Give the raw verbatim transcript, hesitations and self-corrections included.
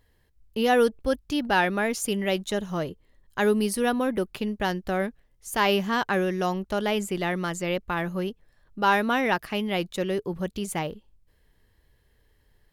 ইয়াৰ উৎপত্তি বাৰ্মাৰ চিন ৰাজ্যত হয় আৰু মিজোৰামৰ দক্ষিণ প্ৰান্তৰ ছাইহা আৰু লংটলাই জিলাৰ মাজেৰে পাৰ হৈ বাৰ্মাৰ ৰাখাইন ৰাজ্যলৈ উভতি যায়।